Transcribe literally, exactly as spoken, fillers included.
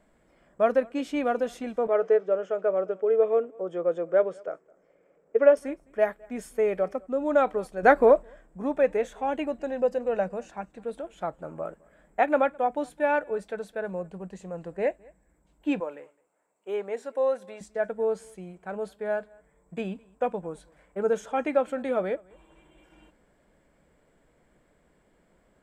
ভারতের কৃষি, ভারতের শিল্প, ভারতের জনসংখ্যা, ভারতের পরিবহন ও যোগাযোগ ব্যবস্থা। এরপর আসি প্র্যাকটিস সেট অর্থাৎ নমুনা প্রশ্নে। দেখো গ্রুপ এতে সঠিক উত্তর নির্বাচন করে লেখো ষাটটি প্রশ্ন। সাত নম্বর, এক নম্বর, টপোস্ফিয়ার ও স্ট্র্যাটোস্ফিয়ারের মধ্যবর্তী সীমান্তকে কি বলে? এ মেসোপোজ, বি স্ট্র্যাটোপোজ, সি থার্মোস্ফিয়ার, ডি টপোপোজ। এর মধ্যে সঠিক অপশনটি হবে